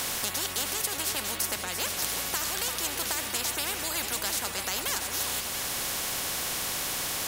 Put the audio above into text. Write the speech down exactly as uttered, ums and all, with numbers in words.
এটি এটি যদি সে বুঝতে পারে তাহলে কিন্তু তার দেশপ্রেমে বহিঃপ্রকাশ হবে, তাই না?